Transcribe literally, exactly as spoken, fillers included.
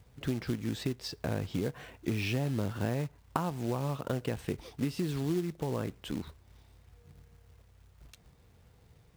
to introduce it uh, here. J'aimerais avoir un café. This is really polite too.